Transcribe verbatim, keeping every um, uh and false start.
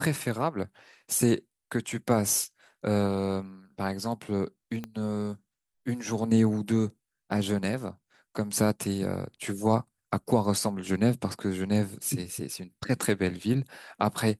préférable, c'est que tu passes, euh, par exemple, une, euh, une journée ou deux à Genève. Comme ça, t'es, euh, tu vois à quoi ressemble Genève, parce que Genève, c'est, c'est, c'est une très, très belle ville. Après,